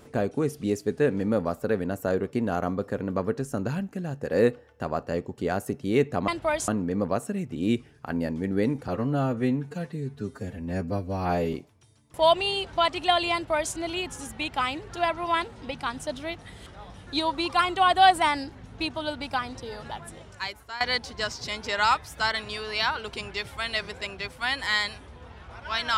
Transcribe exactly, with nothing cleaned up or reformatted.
අයෙකු S B S වෙත මෙම වසර වෙනස් අයුරකින් ආරම්භ කරන බවට සඳහන් කළ අතර තවත් අයෙකු කියා සිටියේ තමන් මෙම වසරේදී අන්‍යයන් වෙනුවෙන් කරුණාවෙන් කටයුතු කරන බවයි. For me particularly and personally, it's just be kind to everyone, be considerate. You be kind to others and people will be kind to you. That's it. I started to just change it up, start a new year, looking different, everything different, and why not?